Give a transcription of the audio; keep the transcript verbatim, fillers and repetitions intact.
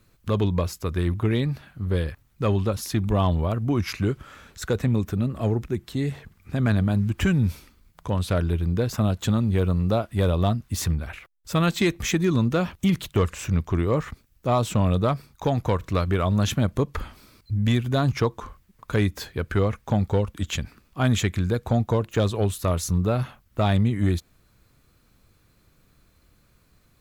double bass'ta Dave Green ve davulda Steve Brown var. Bu üçlü Scott Hamilton'ın Avrupa'daki hemen hemen bütün konserlerinde sanatçının yanında yer alan isimler. Sanatçı yetmiş yedi yılında ilk dörtlüsünü kuruyor. Daha sonra da Concord'la bir anlaşma yapıp birden çok kayıt yapıyor Concord için. Aynı şekilde Concord Jazz All Stars'ın da daimi üyesi.